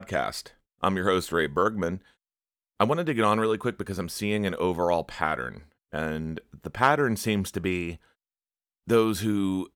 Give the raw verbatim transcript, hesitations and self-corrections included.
Podcast. I'm your host, Ray Bergman. I wanted to get on really quick because I'm seeing an overall pattern, and the pattern seems to be those who